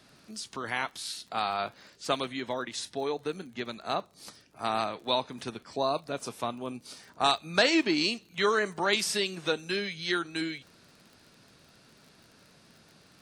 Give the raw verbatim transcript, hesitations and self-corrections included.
Perhaps uh, some of you have already spoiled them and given up. Uh, welcome to the club. That's a fun one. Uh, maybe you're embracing the new year, new